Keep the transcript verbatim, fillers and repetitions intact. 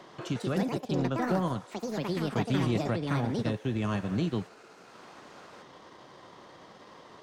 which is to enter the kingdom of God, for it is easier for a camel to go through the eye of a needle